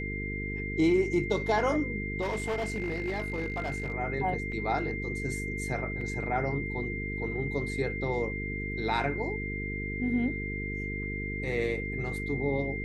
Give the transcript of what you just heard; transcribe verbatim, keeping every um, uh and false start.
Y, y tocaron dos horas y media, fue para cerrar el festival, entonces cer cerraron con, con un concierto largo. Uh-huh. eh, nos tuvo